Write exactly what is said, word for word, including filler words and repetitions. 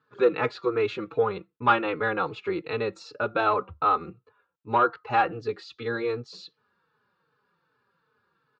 with an exclamation point, My Nightmare on Elm Street, and it's about um, Mark Patton's experience